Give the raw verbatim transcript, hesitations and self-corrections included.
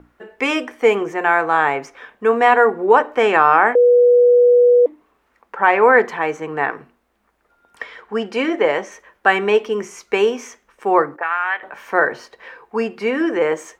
The big things in our lives, no matter what they are, prioritizing them. We do this by making space for God first. We do this